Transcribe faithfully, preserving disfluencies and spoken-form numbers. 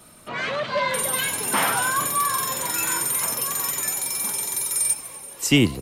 Ціль.